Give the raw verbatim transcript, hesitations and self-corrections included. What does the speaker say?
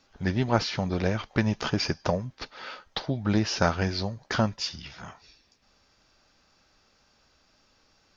Les vibrations de l'air pénétraient ses tempes, troublaient sa raison craintive.